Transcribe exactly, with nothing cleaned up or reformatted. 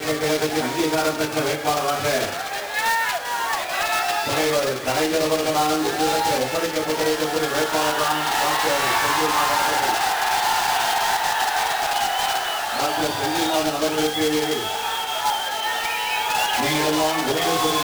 அங்கீகாரம் பெற்ற வேட்பாளராக தலைவர் கலைஞர் அவர்களால் ஒப்படைக்கப்பட்டிருக்கக்கூடிய வேட்பாளர் தான் டாக்டர் செந்தில்நாதன் அவர்கள். டாக்டர் செந்தில்நாதன் அவர்களுக்கு நீங்கள் எல்லாம்